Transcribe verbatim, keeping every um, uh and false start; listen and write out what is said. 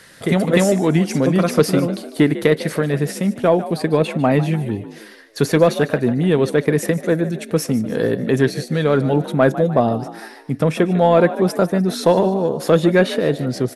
Tem um, tem um algoritmo ali, tipo assim, que, que ele quer te fornecer sempre algo que você goste mais de ver. Se você gosta de academia, você vai querer sempre vai ver do tipo assim, é, exercícios melhores, malucos mais bombados. Então chega uma hora que você tá vendo só, só gigachat no seu